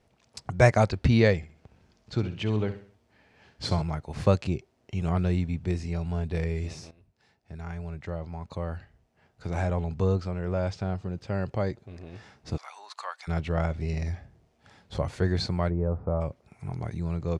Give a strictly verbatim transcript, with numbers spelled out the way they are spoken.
back out to P A to the jeweler. So I'm like, well, fuck it. You know, I know you be busy on Mondays, mm-hmm. and I ain't want to drive my car because I had all them bugs on there last time from the turnpike. Mm-hmm. So I was like, whose car can I drive in? So I figured somebody else out. And I'm like, you want to go